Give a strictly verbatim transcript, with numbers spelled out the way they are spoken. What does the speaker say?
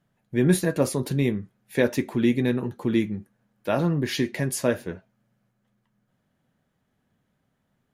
Wir müssen etwas unternehmen, verehrte Kolleginnen und Kollegen, daran besteht kein Zweifel.